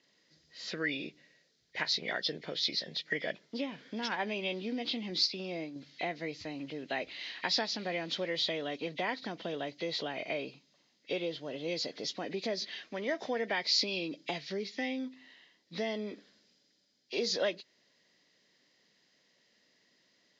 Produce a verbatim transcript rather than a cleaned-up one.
three passing yards in the postseason. It's pretty good. Yeah, no, I mean, and you mentioned him seeing everything, dude. Like, I saw somebody on Twitter say, like, if Dak's going to play like this, like, hey, it is what it is at this point. Because when you're a quarterback seeing everything, then is, like,